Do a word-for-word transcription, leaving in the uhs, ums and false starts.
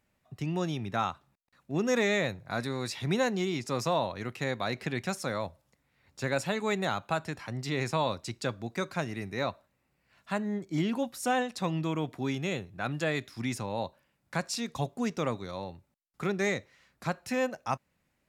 딩모니입니다. 오늘은 아주 재미난 일이 있어서 이렇게 마이크를 켰어요. 제가 살고 있는 아파트 단지에서 직접 목격한 일인데요. 한 일곱 살 정도로 보이는 남자애 둘이서 같이 걷고 있더라고요. 그런데 같은 앞